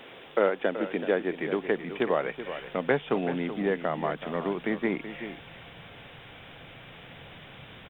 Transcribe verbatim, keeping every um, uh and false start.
အကြံပြုတင်ပြချက်တွေလုပ်ခဲ့ပြီးဖြစ်ပါတယ်။နောက်ဘက်စုံဝင်ပြီးတဲ့အခါမှာကျွန်တော်တို့အသေးစိတ်